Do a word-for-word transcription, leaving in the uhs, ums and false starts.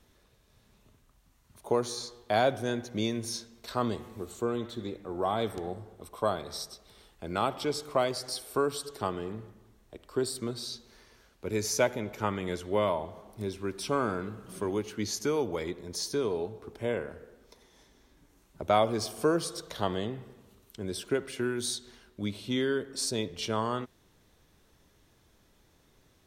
Of course, Advent means coming, referring to the arrival of Christ. And not just Christ's first coming at Christmas, but his second coming as well, his return for which we still wait and still prepare. About his first coming, in the Scriptures, we hear Saint John